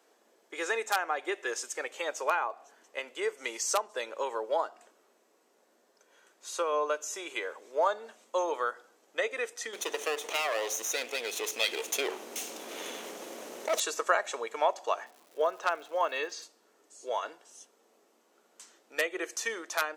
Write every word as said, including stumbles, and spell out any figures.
Because anytime I get this, it's going to cancel out and give me something over one. So let's see here. one over negative two to the first power is the same thing as just negative two. That's just a fraction we can multiply. one times one is one. Negative two times